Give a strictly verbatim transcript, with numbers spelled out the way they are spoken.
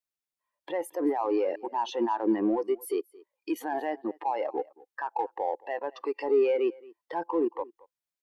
Predstavljao je u našoj narodnoj muzici izvanrednu pojavu, kako po pevačkoj karijeri, tako i po